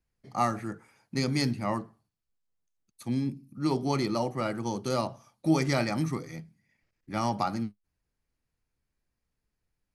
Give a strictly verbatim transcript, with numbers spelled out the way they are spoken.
二是那个面条儿从热锅里捞出来之后都要过一下凉水，然后把那